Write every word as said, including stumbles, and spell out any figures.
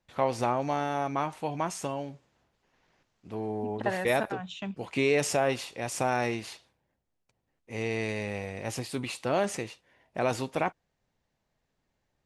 causar uma malformação do, do feto, Interessante. porque essas, essas, é, essas substâncias, elas ultrapassam